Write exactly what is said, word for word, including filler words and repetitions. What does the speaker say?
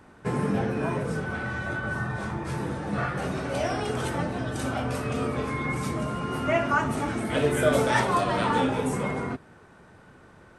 I didn't sell it back.